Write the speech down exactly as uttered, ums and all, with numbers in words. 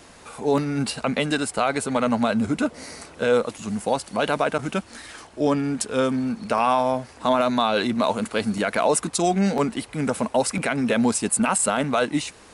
Und am Ende des Tages sind wir dann nochmal in eine Hütte, äh, also so eine Forst-Waldarbeiterhütte. Und ähm, da haben wir dann mal eben auch entsprechend die Jacke ausgezogen. Und ich bin davon ausgegangen, der muss jetzt nass sein, weil ich